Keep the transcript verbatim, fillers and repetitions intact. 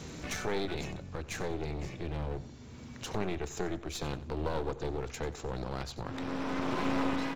trading are trading, you know, twenty to thirty percent below what they would have traded for in the last market.